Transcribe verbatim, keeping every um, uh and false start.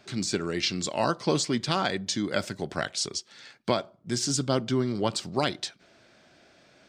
considerations are closely tied to ethical practices. But this is about doing what's right.